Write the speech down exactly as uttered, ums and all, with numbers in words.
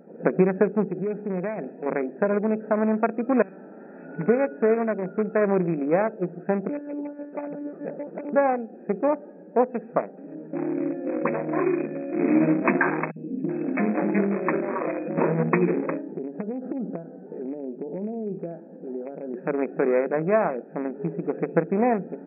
requiere hacerse un chequeo general o realizar algún examen en particular, debe acceder a una consulta de morbilidad en su centro de salud, oral, precoz o sexual. En esa consulta, el médico o médica le va a realizar una historia detallada, examen físico si es pertinente,